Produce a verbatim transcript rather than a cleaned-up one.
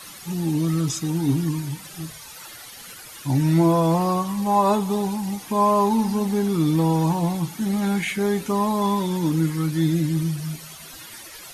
ورسوله أما بعد فأعوذ بالله من الشيطان الرجيم